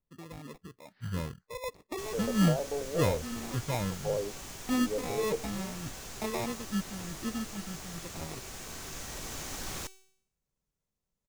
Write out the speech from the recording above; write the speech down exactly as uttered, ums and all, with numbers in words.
to be around those people. Right. Mm-hmm. Yeah, it's on. And so, um, a lot of the concerns, even some concerns about